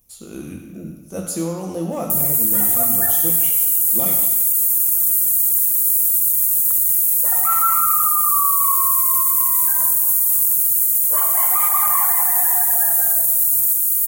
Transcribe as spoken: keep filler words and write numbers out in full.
So that's your only one? I have a Nintendo Switch Lite.